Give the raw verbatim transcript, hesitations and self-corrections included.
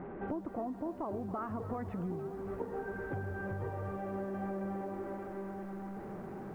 ponto com ponto a u barra português.